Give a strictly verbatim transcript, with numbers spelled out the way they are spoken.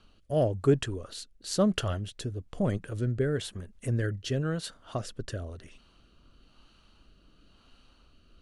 all good to us, sometimes to the point of embarrassment in their generous hospitality.